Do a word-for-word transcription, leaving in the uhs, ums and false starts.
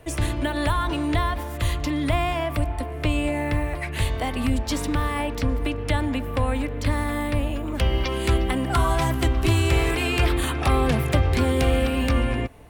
Not long enough to live with the fear that you just mightn't be done before your time. And all of the beauty, all of the pain.